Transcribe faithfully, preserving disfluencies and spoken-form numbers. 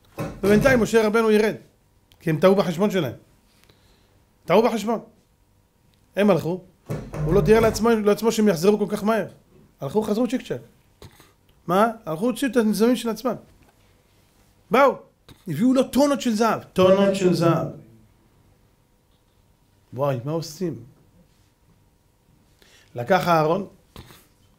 ובינתיים משה רבנו ירד, כי הם טעו בחשבון שלהם. טעו בחשבון. הם הלכו, הוא לא תיאר לעצמו, לעצמו שהם יחזרו כל כך מהר. הלכו, חזרו צ'יק צ'ק. מה? הלכו, הוציאו את הנזמים של עצמם. באו, הביאו לו טונות של זהב. טונות של זהב. וואי, מה עושים? לקח אהרון,